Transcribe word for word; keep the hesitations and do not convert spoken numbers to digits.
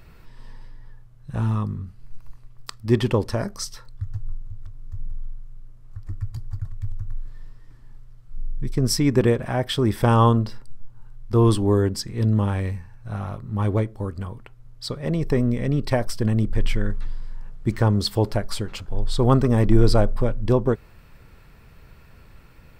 Um, digital text. We can see that it actually found those words in my uh, my whiteboard note. So anything, any text in any picture becomes full text searchable. So one thing I do is I put Dilbert